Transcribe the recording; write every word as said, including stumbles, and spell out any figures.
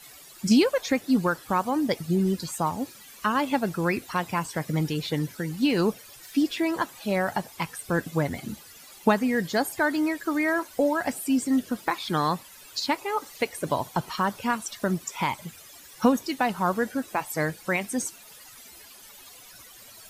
Do you have a tricky work problem that you need to solve? I have a great podcast recommendation for you featuring a pair of expert women. Whether you're just starting your career or a seasoned professional, check out Fixable, a podcast from TED, hosted by Harvard professor Frances